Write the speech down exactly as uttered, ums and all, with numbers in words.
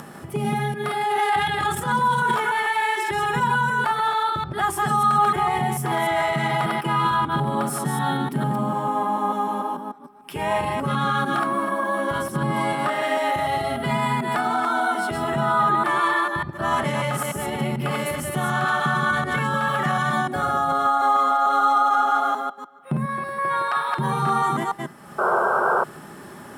Tiene las flores llorando, las flores del campo santo, que cuando las mueven llorona, parece que están llorando.